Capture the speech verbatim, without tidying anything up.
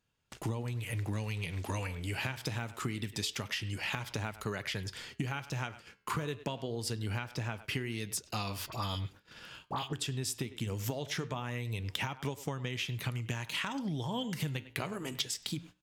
growing and growing and growing. You have to have creative destruction. You have to have corrections. You have to have credit bubbles, and you have to have periods of um, opportunistic, you know, vulture buying and capital formation coming back. How long can the government just keep